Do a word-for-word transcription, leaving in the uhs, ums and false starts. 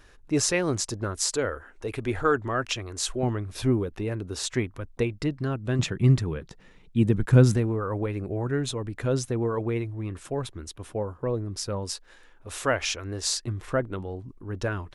The assailants did not stir. They could be heard marching and swarming through at the end of the street, but they did not venture into it, either because they were awaiting orders or because they were awaiting reinforcements before hurling themselves afresh on this impregnable redoubt.